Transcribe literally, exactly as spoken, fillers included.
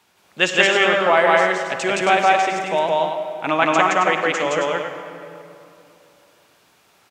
This trailer requires a two and five sixteenths ball, an electronic brake controller,